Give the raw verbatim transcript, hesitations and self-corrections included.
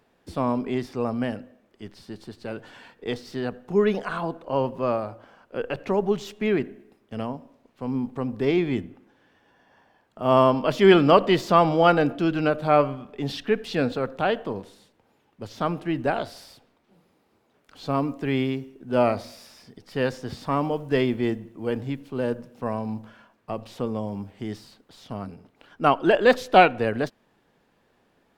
Psalm is lament. It's, it's, it's, a, it's a pouring out of uh, a, a troubled spirit, you know, from, from David. Um, as you will notice, Psalm one and two do not have inscriptions or titles, but Psalm three does. Psalm three does. It says, the Psalm of David when he fled from Absalom, his son. Now, let, let's start there. Let's